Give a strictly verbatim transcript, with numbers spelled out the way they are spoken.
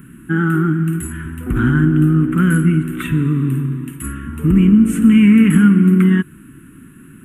അനുഭവിച്ചു നിൻ സ്നേഹം.